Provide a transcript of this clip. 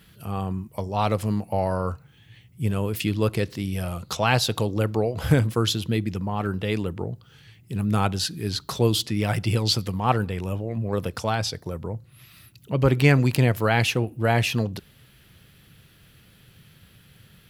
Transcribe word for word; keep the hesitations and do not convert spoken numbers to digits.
Um, a lot of them are, you know, if you look at the uh, classical liberal versus maybe the modern day liberal, and I'm not as, as close to the ideals of the modern day level, more of the classic liberal. But again, we can have rational, rational